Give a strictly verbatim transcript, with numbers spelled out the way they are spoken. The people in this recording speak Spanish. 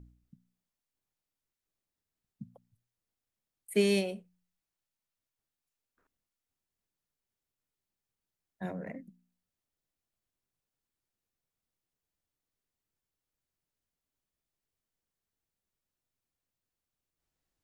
Sí, a ver.